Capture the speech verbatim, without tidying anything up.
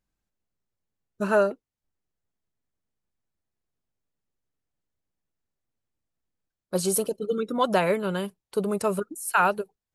Aham. Mas dizem que é tudo muito moderno, né, tudo muito avançado.